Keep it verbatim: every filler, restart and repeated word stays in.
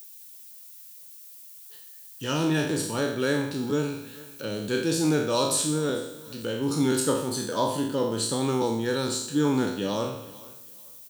Ja, nee, ek is baie bly om te hoor. Uh, dit is inderdaad so, die Bybelgenootskap van Suid-Afrika bestaan nou al meer as tweehonderd jaar.